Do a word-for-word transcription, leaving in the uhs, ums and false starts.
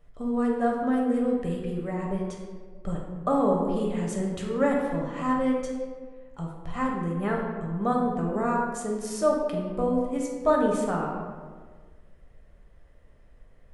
Oh, I love my little baby rabbit, but oh, he has a dreadful habit of paddling out among the rocks and soaking both his bunny socks.